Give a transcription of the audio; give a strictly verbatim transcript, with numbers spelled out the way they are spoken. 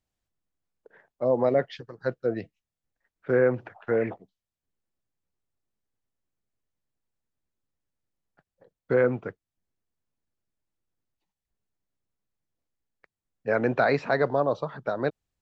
اه مالكش في الحتة دي. فهمتك فهمتك. فهمتك. يعني انت عايز حاجة بمعنى صح تعملها